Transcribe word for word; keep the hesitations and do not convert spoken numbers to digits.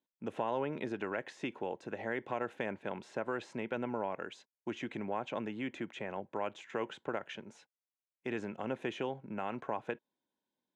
The following is a direct sequel to the Harry Potter fan film Severus Snape and the Marauders, which you can watch on the YouTube channel Broad Strokes Productions. It is an unofficial, non-profit,